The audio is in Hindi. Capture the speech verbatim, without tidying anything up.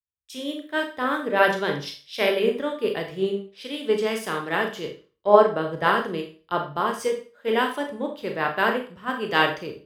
चीन का तांग राजवंश शैलेंद्रों के अधीन श्रीविजय साम्राज्य और बग़दाद में अब्बासिद ख़िलाफ़त मुख्य व्यापारिक भागीदार थे।